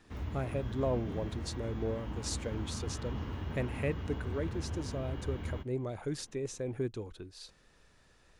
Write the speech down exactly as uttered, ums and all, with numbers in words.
I had long wanted to know more of this strange system, and had the greatest desire to accompany my hostess and her daughters.